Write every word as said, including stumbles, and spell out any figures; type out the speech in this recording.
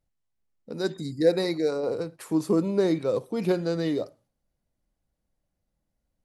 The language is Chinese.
那底下那个储存那个灰尘的那个。